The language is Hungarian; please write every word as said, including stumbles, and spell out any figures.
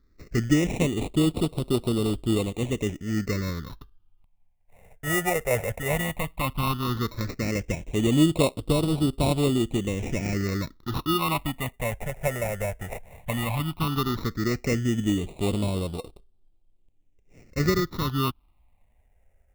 hogy gyorsan és költséghatékonyan épüljenek ezek az új galálnak. Ő volt az, aki erőltette a tervezők használatát, hogy a munka a tervező távollétében se álljon le, és ő alapította a cseppelládát is, ami a haditengerészeti röpkedvékdíjas formája volt. ezerötszáznyolc